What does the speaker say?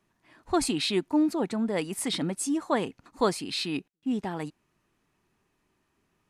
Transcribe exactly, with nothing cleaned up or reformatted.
或许是工作中的一次什么机会，或许是遇到了